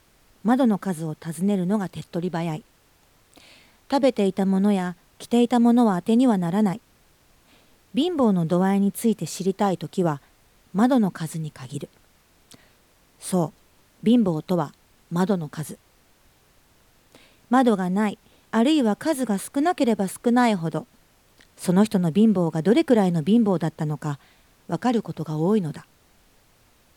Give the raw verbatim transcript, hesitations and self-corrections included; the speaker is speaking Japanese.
窓の数を尋ねるのが手っ取り早い。食べていたものや着ていたものは当てにはならない。貧乏の度合いについて知りたいときは窓の数に限る。そう、貧乏とは窓の数。窓がない、あるいは数が少なければ少ないほど、その人の貧乏がどれくらいの貧乏だったのか分かることが多いのだ。